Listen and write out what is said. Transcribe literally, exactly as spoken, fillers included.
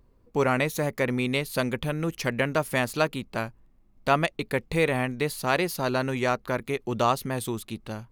ਪੁਰਾਣੇ ਸਹਿਕਰਮੀ ਨੇ ਸੰਗਠਨ ਨੂੰ ਛੱਡਣ ਦਾ ਫੈਸਲਾ ਕੀਤਾ ਤਾਂ ਮੈਂ ਇਕੱਠੇ ਰਹਿਣ ਦੇ ਸਾਰੇ ਸਾਲਾਂ ਨੂੰ ਯਾਦ ਕਰਕੇ ਉਦਾਸ ਮਹਿਸੂਸ ਕੀਤਾ।